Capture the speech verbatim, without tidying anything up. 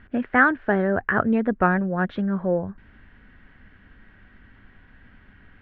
They found Fido out near the barn watching a hole.